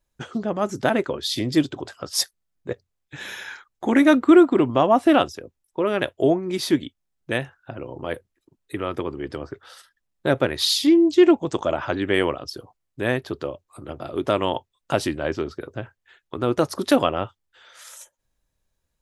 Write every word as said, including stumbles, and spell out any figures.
分がまず誰かを信じるってことなんですよ。ね。これがぐるぐる回せなんですよ。これがね、恩義主義。ね。あの、まあ、いろんなところでも言ってますけど。やっぱりね、信じることから始めようなんですよ。ね。ちょっと、なんか歌の歌詞になりそうですけどね。こんな歌作っちゃおうかな。